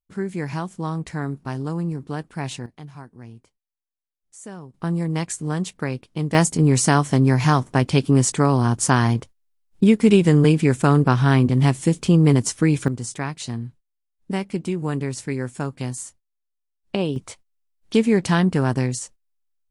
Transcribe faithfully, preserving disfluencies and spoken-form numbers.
Improve your health long-term by lowering your blood pressure and heart rate. So, on your next lunch break, invest in yourself and your health by taking a stroll outside. You could even leave your phone behind and have fifteen minutes free from distraction. That could do wonders for your focus. eight. Give your time to others.